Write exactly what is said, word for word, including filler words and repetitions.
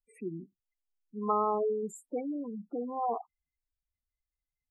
enfim. Mas tem, tem uma,